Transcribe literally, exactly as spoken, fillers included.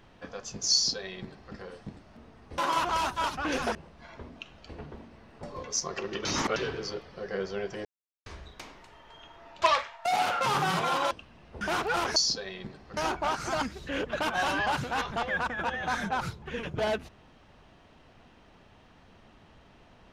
Yeah, that's insane. Okay. Well, it's not gonna be enough fight, is it? Okay, is there anything? Fuck! Insane. Okay. That's